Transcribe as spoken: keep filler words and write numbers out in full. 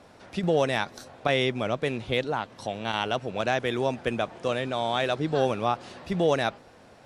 พี่โบเนี่ยไปเหมือนว่าเป็นเฮดหลักของงานแล้วผมก็ได้ไปร่วมเป็นแบบตัวน้อยๆแล้วพี่โบเหมือนว่าพี่โบเนี่ย